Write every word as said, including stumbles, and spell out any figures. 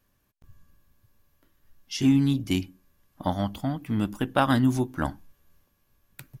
J'ai une idée. En rentrant, tu me prépares un nouveau plan.